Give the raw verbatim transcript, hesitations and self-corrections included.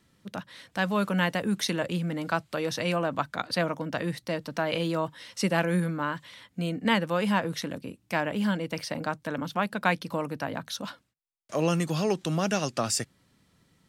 Tai voiko näitä yksilöihminen katsoa, jos ei ole vaikka seurakuntayhteyttä tai ei ole sitä ryhmää, niin näitä voi ihan yksilökin käydä ihan itsekseen katselemassa, vaikka kaikki kolmekymmentä jaksoa. Ollaan niin kuin haluttu madaltaa se